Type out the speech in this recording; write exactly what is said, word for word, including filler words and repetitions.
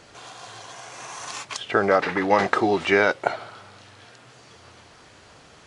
This turned out to be one cool jet.